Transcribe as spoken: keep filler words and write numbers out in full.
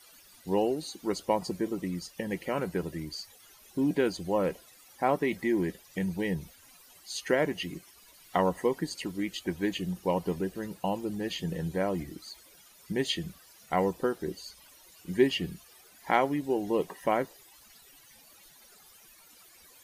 Roles, responsibilities, and accountabilities. Who does what, how they do it, and when. Strategy. Our focus to reach the vision while delivering on the mission and values. Mission. Our purpose. Vision. How we will look five